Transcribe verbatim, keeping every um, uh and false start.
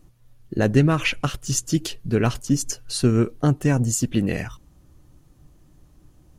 La démarche artistique de l'artiste se veut interdisciplinaire.